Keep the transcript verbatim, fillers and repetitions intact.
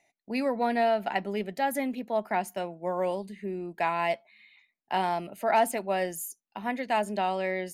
We were one of, I believe, a dozen people across the world who got, um, for us, it was one hundred thousand dollars